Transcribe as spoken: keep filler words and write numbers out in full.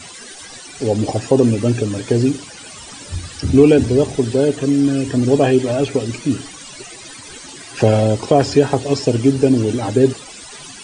ومخفضة من البنك المركزي، لولا التدخل ده كان كان الوضع هيبقى أسوأ بكتير. فقطاع السياحة اتأثر جدا، والأعداد